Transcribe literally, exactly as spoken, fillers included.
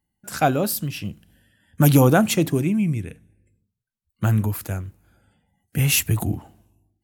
خلاص میشیم. مگه آدم چطوری میمیره؟ من گفتم بهش بگو